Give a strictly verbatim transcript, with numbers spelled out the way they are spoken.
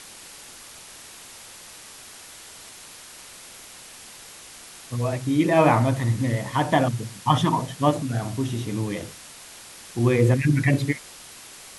هو تقيل قوي عامة حتى لو عشرة أشخاص ما يعرفوش يشيلوه يعني. وزمان ما كانش فيه